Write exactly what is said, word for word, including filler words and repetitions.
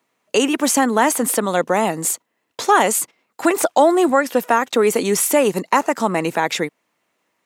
eighty percent less than similar brands. Plus, Quince only works with factories that use safe and ethical manufacturing.